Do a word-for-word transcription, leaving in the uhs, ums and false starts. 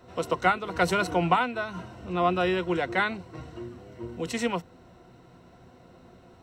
pues tocando las canciones con banda, una banda ahí de Culiacán. Muchísimos